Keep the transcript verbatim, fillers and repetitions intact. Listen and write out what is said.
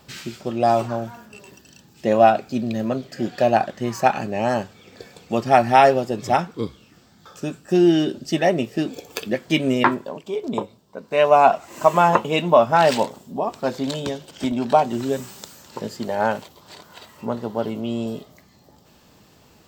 คือคนลาวเฮาแต่ว่ากินให้มันถือกะละเทศะนะบ่ท้าทายว่าซั่นซะคือคือสิได้นี่คืออยากกินนี่เอากินนี่แต่ว่าเขามาเห็นบ่ให้บ่บ่ก็สิมีหยังกินอยู่บ้านอยู่เฮือนจังซี่นะมันก็บ่ได้มี